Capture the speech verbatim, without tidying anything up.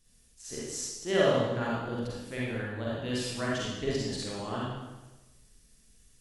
Sit still, not lift a finger, and let this wretched business go on.